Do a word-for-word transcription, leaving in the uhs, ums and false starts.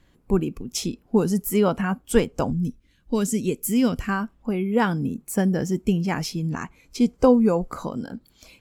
不离不弃，或者是只有他最懂你，或者是也只有他会让你真的是定下心来，其实都有可能。